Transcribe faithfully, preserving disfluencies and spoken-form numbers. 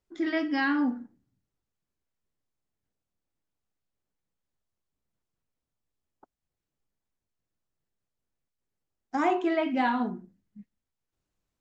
Que legal. Ai, que legal.